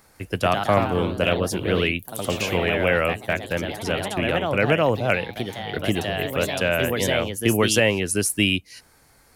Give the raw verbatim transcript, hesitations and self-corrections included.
like the dot com boom that I wasn't really functionally aware of back then because I was too young. But I read all about it repeatedly. But uh, you know, people were saying, "Is this the